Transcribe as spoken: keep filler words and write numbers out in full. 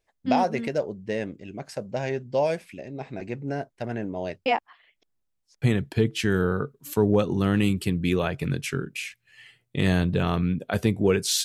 بعد امم. كده قدام المكسب ده هيتضاعف لان احنا جبنا ثمن المواد. Yeah. Paint a picture for what learning can be like in the church. And um, I think what it's